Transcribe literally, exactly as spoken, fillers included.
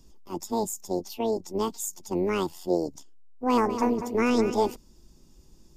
a tasty treat next to my feet. Well, don't mind if